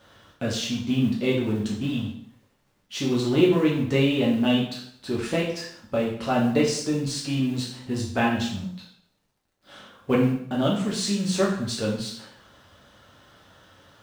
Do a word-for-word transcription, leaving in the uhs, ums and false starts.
as she deemed Edwin to be, she was labouring day and night to effect by clandestine schemes his banishment, when an unforeseen circumstance